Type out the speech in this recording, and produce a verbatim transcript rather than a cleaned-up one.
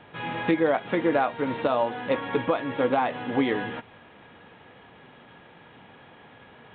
figure out, figure it out for themselves if the buttons are that weird.